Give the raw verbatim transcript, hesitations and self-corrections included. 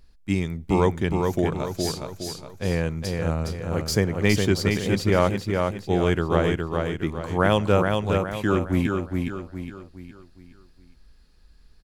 being broken, being broken for, us. for us. And, and uh, like Saint Ignatius like Saint Antioch, Antioch, Antioch will later write, later write, be ground up, ground like pure wheat. Pure wheat.